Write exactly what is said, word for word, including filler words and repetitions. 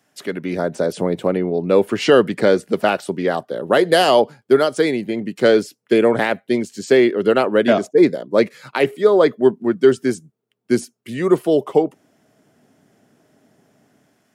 It's going to be hindsight twenty twenty. We'll know for sure because the facts will be out there. Right now, they're not saying anything because they don't have things to say or they're not ready yeah. to say them. Like, I feel like we're, we're there's this this beautiful cope